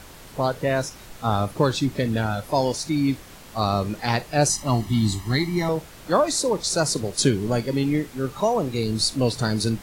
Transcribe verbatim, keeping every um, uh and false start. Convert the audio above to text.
podcast. Uh, of course, you can uh, follow Steve um, at S L B's Radio. You're always so accessible, too. Like, I mean, you're, you're calling games most times, and